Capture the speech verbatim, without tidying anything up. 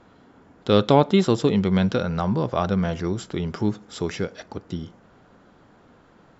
the authorities also implemented A number of other measures to improve social equity